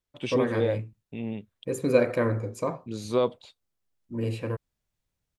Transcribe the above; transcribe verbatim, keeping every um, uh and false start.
اتفرج تشوفه يعني. عليه. امم. اسمه ذا اكاونتنت صح؟ بالظبط. ماشي انا